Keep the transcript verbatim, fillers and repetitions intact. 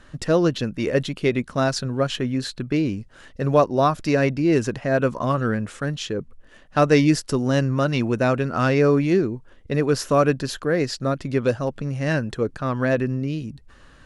intelligent the educated class in Russia used to be, and what lofty ideas it had of honor and friendship, how they used to lend money without an I O U, and it was thought a disgrace not to give a helping hand to a comrade in need.